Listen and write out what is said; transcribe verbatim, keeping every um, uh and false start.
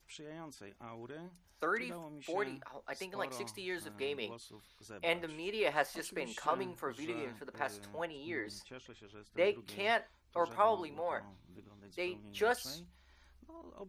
sprzyjającej aury. thirty, forty, I think like sixty years of gaming, and the media has just been coming for video games for the past twenty years. They can't, or probably more, they just